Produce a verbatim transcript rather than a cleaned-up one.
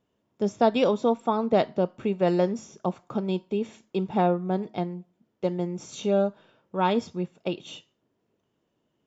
The study also found that the prevalence of cognitive impairment and dementia rise with age